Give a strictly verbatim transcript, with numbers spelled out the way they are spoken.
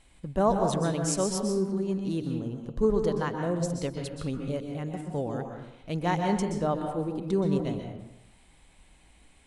The belt was running so smoothly and evenly, the poodle did not notice the difference between it and the floor, and got into the belt before we could do anything.